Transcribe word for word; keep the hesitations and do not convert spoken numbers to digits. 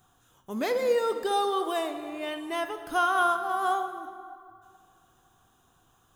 Or maybe you'll go away and never call.